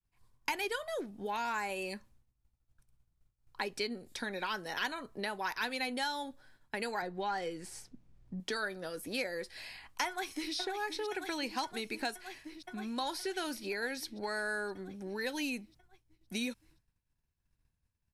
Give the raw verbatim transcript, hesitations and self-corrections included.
And I don't know why I didn't turn it on then. I don't know why. I mean, I know, I know where I was during those years. And like this show like, actually would have like, really helped like, me because like, like, most of those years were really the